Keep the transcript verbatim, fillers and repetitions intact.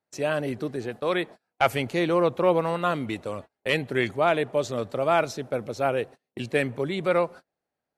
anziani di tutti i settori affinché loro trovino un ambito entro il quale possono trovarsi per passare il tempo libero